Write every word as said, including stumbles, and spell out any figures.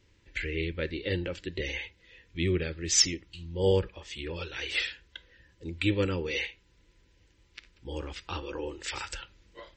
Pray by the end of the day, we would have received more of your life and given away more of our own, Father.